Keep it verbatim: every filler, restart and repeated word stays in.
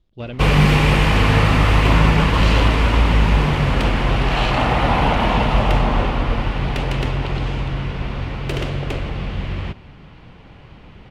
Let him